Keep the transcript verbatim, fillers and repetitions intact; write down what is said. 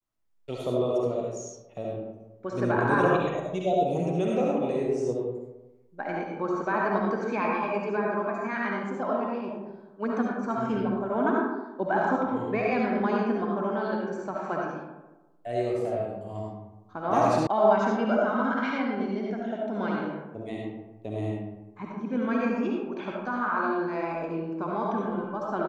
الخلاط كويس، حلو. بص بن... بقى بنضرب بعد الحاجات دي بقى بالهاند بلندر ولا ايه بالظبط؟ بقى بص بعد ما بتطفي على الحاجه دي بعد ربع ساعه، انا نسيت اقول لك حاجه. وانت بتصفي مم. المكرونه، وبقى خد مم. كوبايه من ميه المكرونه اللي بتتصفى دي. ايوه فعلا اه. ده خلاص علشان. اه، وعشان بيبقى طعمها احلى من ان انت تحط ميه. تمام. تمام. هتجيب الميه دي وتحطها على ال- الطماطم والبصل